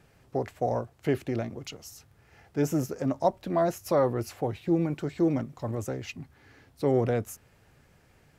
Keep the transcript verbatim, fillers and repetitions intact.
but for fifty languages. This is an optimized service for human-to-human conversation. So that's